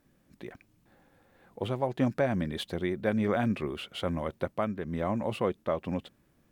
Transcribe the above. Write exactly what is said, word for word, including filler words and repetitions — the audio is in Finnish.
Osavaltion pääministeri Daniel Andrews sanoi, että pandemia on osoittautunut